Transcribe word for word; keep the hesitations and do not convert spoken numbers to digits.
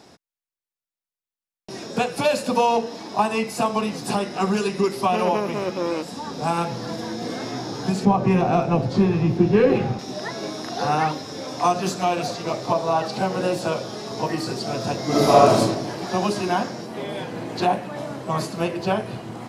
But first of all, I need somebody to take a really good photo of me. Um, this might be a, an opportunity for you. Um, I just noticed you got quite a large camera there, so obviously it's going to take good photos. So what's your name? Jack. Nice to meet you, Jack.